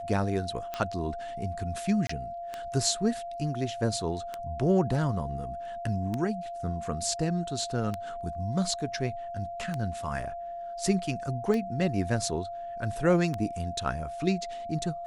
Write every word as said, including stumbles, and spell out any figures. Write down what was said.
galleons were huddled in confusion, the swift English vessels bore down on them and raked them from stem to stern with musketry and cannon fire, sinking a great many vessels and throwing the entire fleet into